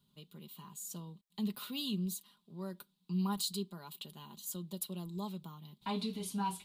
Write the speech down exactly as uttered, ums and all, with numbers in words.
pretty fast. So, and the creams work much deeper after that. So that's what I love about it. I do this mask